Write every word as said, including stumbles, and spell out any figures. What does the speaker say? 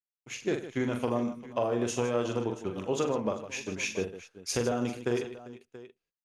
İşte köyüne falan aile soy ağacına bakıyordun. O zaman bakmıştım işte. Selanik'te